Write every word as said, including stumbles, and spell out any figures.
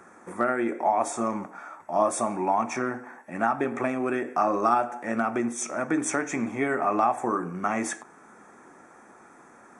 very awesome, awesome launcher, and I've been playing with it a lot, and I've been I've been searching here a lot for nice